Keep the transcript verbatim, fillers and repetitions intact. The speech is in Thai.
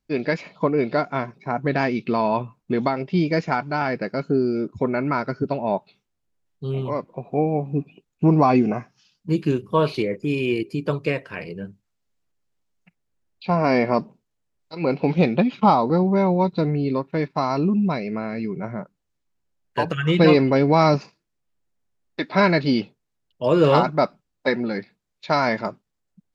อื่นก็คนอื่นก็อ่ะชาร์จไม่ได้อีกรอหรือบางที่ก็ชาร์จได้แต่ก็คือคนนั้นมาก็คือต้องออกอืผมก็มโอ้โหวุ่นวายอยู่นะนี่คือข้อเสียที่ที่ต้องแก้ไขนะใช่ครับเหมือนผมเห็นได้ข่าวแว่วๆว่าจะมีรถไฟฟ้ารุ่นใหม่มาอยู่นะฮะเขาแต่ตอนนี้เคลเรามไว้ว่าสิบห้านาทีอ๋อเหรอชาร์จแบบเต็มเลยใช่ครับ